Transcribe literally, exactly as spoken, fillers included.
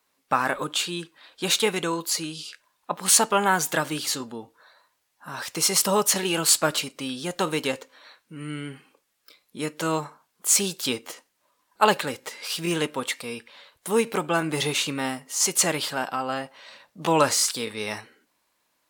Pár očí, ještě vidoucích a pusa plná zdravých zubů. Ach, ty jsi z toho celý rozpačitý, je to vidět. Hmm, je to cítit. Ale klid, chvíli počkej. Tvůj problém vyřešíme, sice rychle, ale bolestivě.